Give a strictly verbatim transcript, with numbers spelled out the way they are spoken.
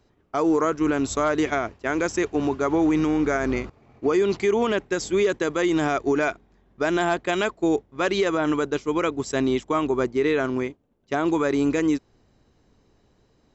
aw rajulan saliha cyangwa se umugabo w'intungane wayunkiruna at-taswiyata bayna haula banahakana ko bari abantu badashobora gusanishwa ngo bagereranwe cyangwa baringanye